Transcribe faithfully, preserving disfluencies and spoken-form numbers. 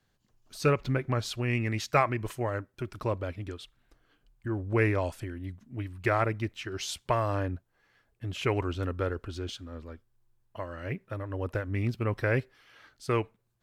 set up to make my swing, and he stopped me before I took the club back. And he goes, "You're way off here. You, we've got to get your spine and shoulders in a better position." I was like, all right, I don't know what that means, but okay. So